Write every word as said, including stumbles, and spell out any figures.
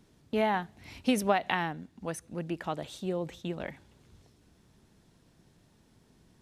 Yeah, he's what um, was would be called a healed healer.